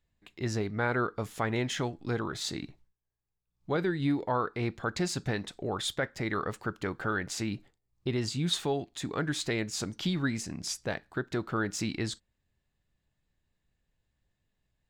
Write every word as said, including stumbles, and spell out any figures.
is a matter of financial literacy. Whether you are a participant or spectator of cryptocurrency, it is useful to understand some key reasons that cryptocurrency is